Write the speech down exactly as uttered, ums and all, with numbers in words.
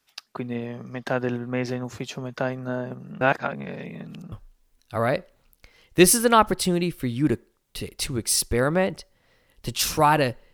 quindi metà del mese in ufficio, metà in, in... All right. This is an opportunity for you to, to, to experiment, to try to